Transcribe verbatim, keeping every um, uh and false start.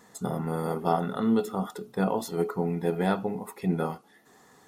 Die Maßnahme war in Anbetracht der Auswirkungen der Werbung auf Kinder